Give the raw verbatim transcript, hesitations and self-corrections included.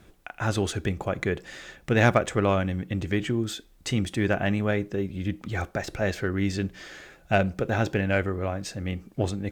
has also been quite good. But they have had to rely on individuals. Teams do that anyway. They you, you have best players for a reason. Um, but there has been an over-reliance. I mean, wasn't